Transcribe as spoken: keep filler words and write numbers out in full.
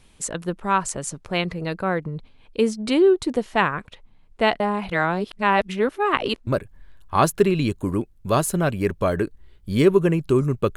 of the process of planting a garden is due to the fact that ஆஸ்திரேலிய குழு வாசனார் ஏற்பாடு ஏவுகணை தொழில்நுட்ப